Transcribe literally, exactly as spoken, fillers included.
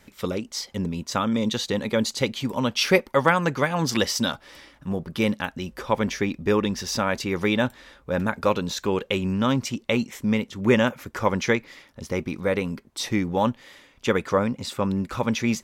For late, in the meantime, me and Justin are going to take you on a trip around the grounds, listener. And we'll begin at the Coventry Building Society Arena, where Matt Godden scored a ninety-eighth minute winner for Coventry as they beat Reading two one. Jerry Crone is from Coventry's